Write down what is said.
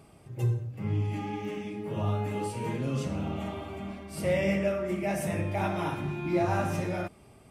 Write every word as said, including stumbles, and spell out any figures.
Y cuando se lo llama, se le obliga a hacer cama y hace la